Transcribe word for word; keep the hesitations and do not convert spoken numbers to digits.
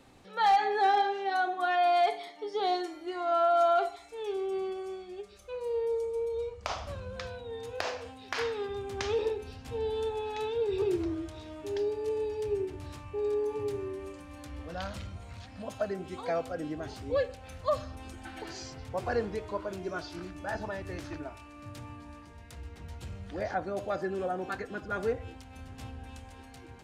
Madame, amore, Jésus. Voilà, moi pas de me dire car pas de me machine. Oui. Oh. Moi pas de me dire car pas de me machine. Bah ça m'a intéressé là. Ouais, après on croise nous là, nous paquet, tu m'as vrai?